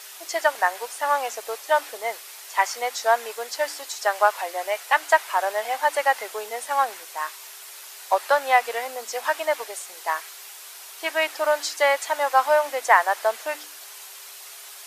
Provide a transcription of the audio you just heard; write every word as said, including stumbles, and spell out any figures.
구체적 난국 상황에서도 트럼프는 자신의 주한미군 철수 주장과 관련해 깜짝 발언을 해 화제가 되고 있는 상황입니다. 어떤 이야기를 했는지 확인해 보겠습니다. 티비 토론 취재에 참여가 허용되지 않았던 풀